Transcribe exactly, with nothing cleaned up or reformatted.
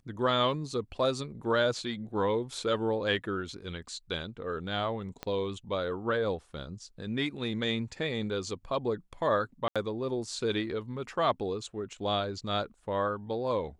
The grounds, a pleasant grassy grove several acres in extent, are now enclosed by a rail fence and neatly maintained as a public park by the little city of Metropolis, which lies not far below.